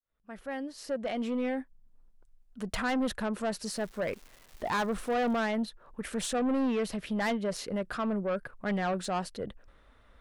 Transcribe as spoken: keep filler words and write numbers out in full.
"My friends," said the engineer, "the time has come for us to separate. The Aberfoyle mines, which for so many years have united us in a common work, are now exhausted.